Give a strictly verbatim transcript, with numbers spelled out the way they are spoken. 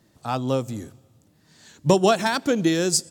I love you. But what happened is